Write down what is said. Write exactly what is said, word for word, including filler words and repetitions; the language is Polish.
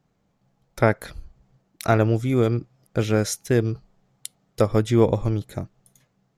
Tak, ale mówiłem, że z tym, to chodziło o chomika.